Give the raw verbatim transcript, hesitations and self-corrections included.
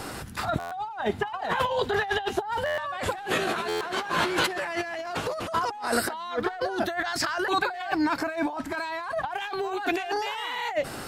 उतरे साले नखरे बहुत करा यार। अरे मुंह